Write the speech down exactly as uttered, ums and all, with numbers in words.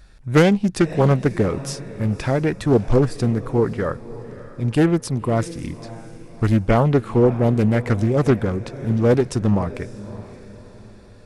Then he took one of the goats, and tied it to a post in the courtyard, and gave it some grass to eat. But he bound a cord round the neck of the other goat, and led it to the market.